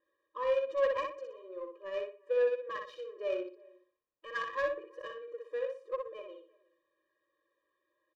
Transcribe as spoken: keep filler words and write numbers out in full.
I enjoyed acting in your play very much indeed, and I hope it's only the first of many.